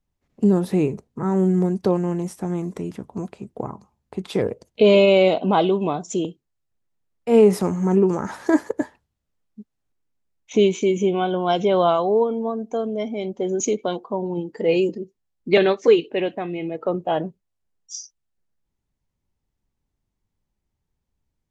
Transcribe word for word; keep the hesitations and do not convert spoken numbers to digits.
No sé, a un montón honestamente y yo como que, wow, qué chévere. Eh, Maluma, sí. Eso, Maluma. Sí, sí, sí, Maluma llevó a un montón de gente, eso sí fue como increíble. Yo no fui, pero también me contaron.